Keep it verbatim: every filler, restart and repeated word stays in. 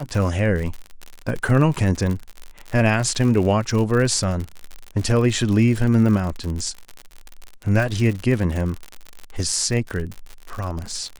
tell Harry that Colonel Kenton had asked him to watch over his son until he should leave him in the mountains, and that he had given him his sacred promise.